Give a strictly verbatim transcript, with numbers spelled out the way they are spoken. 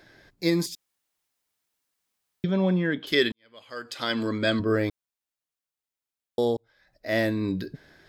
In even when you're a kid and you have a hard time remembering and